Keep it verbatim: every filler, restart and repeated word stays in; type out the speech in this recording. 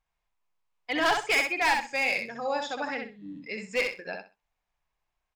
الهاسكي اكيد عارفاه، اللي هو شبه ال- الذئب ده.